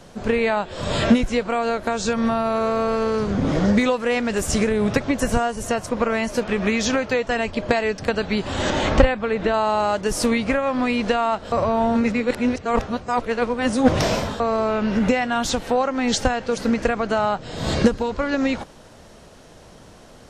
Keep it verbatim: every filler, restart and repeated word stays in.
Prije niti je, pravo da kažem, bilo vreme da se igraju utakmice, sada se svetsko prvenstvo približilo i to je taj neki period kada bi trebali da, da se uigravamo i da gde je naša forma i šta je to što mi treba da, da popravljamo i